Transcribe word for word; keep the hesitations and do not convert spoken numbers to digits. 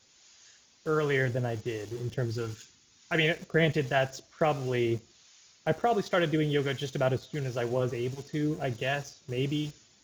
earlier than I did in terms of, I mean, granted, that's probably, I probably started doing yoga just about as soon as I was able to, I guess, maybe.